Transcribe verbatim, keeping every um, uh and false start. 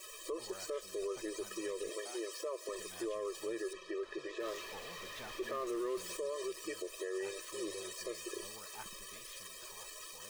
So successful was his appeal that when he himself went a few hours later to see what could be done, he found the road thronged with people carrying food and necessities.